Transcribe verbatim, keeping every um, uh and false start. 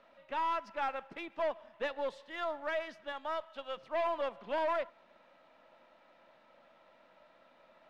God's got a people that will still raise them up to the throne of glory.